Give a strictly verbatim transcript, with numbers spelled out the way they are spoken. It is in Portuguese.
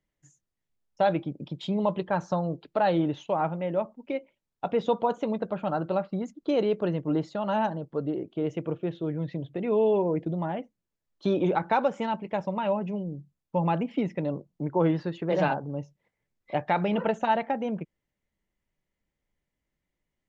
sabe? Que, que tinha uma aplicação que para ele soava melhor, porque a pessoa pode ser muito apaixonada pela física e querer, por exemplo, lecionar, né? Poder querer ser professor de um ensino superior e tudo mais, que acaba sendo a aplicação maior de um formado em física, né? Me corrija se eu estiver Exato. errado, mas acaba indo para essa área acadêmica.